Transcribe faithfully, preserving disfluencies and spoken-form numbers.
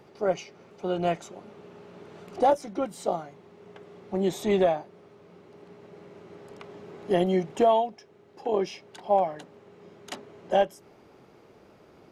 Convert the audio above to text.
fresh for the next one. That's a good sign when you see that. And you don't push hard. That's